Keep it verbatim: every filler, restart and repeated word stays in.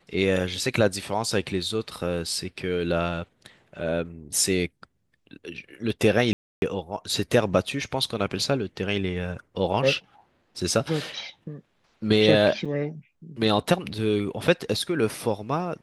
Et euh, je sais que la différence avec les autres, euh, c'est que la, euh, c'est le terrain, il est orange, c'est terre battue, je pense qu'on appelle ça. Le terrain, il est euh, Ouais, orange, c'est ça. exact. Mm. Mais euh, Exact, ouais. mais en termes de, en fait, est-ce que le format